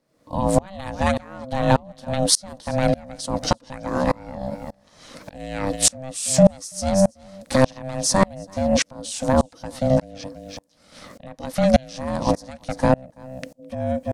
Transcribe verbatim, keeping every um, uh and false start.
On voit la valeur de l'autre, mais aussi en travaillant avec son propre regard. Et euh, tu me sous-estimes. Quand je ramène ça à LinkedIn, je pense souvent au profil des gens. Le profil des gens, on dirait qu'il y a comme deux